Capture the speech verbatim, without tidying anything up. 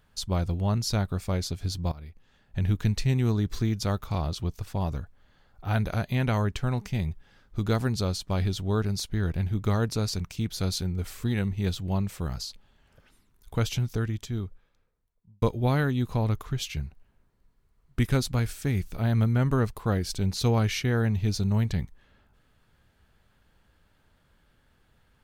by the one sacrifice of his body, and who continually pleads our cause with the Father, and, uh, and our eternal King, who governs us by his word and spirit, and who guards us and keeps us in the freedom he has won for us. Question thirty-two. But why are you called a Christian? Because by faith I am a member of Christ, and so I share in his anointing.